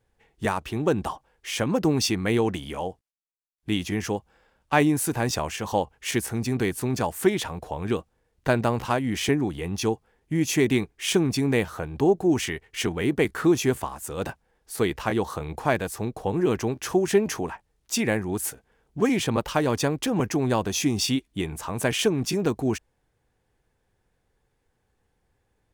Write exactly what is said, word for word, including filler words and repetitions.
亚平问道：什么东西没有理由？丽君说，爱因斯坦小时候是曾经对宗教非常狂热，但当他愈深入研究，愈确定圣经内很多故事是违背科学法则的，所以他又很快地从狂热中抽身出来。既然如此，为什么他要将这么重要的讯息隐藏在圣经的故事